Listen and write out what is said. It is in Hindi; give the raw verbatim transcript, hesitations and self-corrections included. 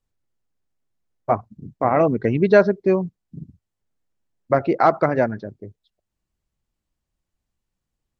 पा, पहाड़ों में कहीं भी जा सकते हो। बाकी आप कहाँ जाना चाहते हो?